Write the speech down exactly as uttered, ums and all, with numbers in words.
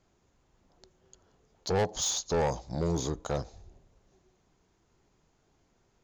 топ сто музыка